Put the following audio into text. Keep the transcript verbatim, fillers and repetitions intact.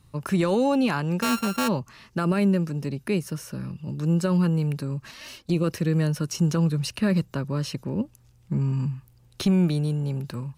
그 여운이 안 가셔서 남아있는 분들이 꽤 있었어요. 뭐 문정환 님도 이거 들으면서 진정 좀 시켜야겠다고 하시고 음, 김민희 님도